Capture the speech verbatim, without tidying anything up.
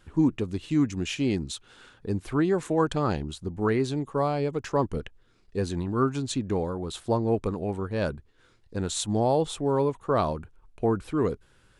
hoot of the huge machines, and three or four times the brazen cry of a trumpet as an emergency door was flung open overhead, and a small swirl of crowd poured through it.